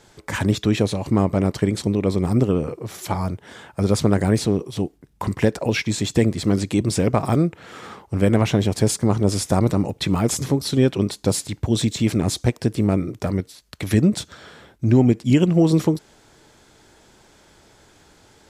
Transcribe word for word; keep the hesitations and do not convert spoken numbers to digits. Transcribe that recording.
kann ich durchaus auch mal bei einer Trainingsrunde oder so eine andere fahren. Also dass man da gar nicht so so komplett ausschließlich denkt. Ich meine, sie geben selber an und werden ja wahrscheinlich auch Tests gemacht, dass es damit am optimalsten funktioniert und dass die positiven Aspekte, die man damit gewinnt, nur mit ihren Hosen funktionieren.